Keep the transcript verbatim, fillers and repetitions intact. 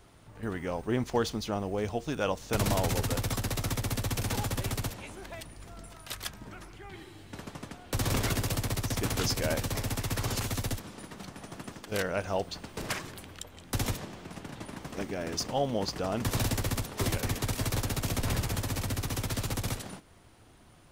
Here we go. Reinforcements are on the way. Hopefully that'll thin them out a little bit. Let's get this guy. There, that helped. That guy is almost done.